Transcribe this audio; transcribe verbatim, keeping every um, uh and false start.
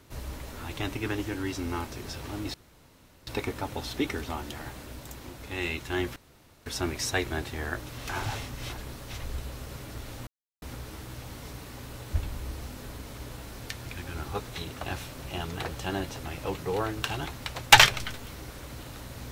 I can't think of any good reason not to, so let me stick a couple speakers on there. Okay, time for some excitement here. I'm going to hook the F M antenna to my outdoor antenna.